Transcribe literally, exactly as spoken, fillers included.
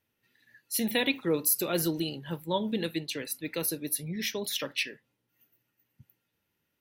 Synthetic routes to azulene have long been of interest because of its unusual structure.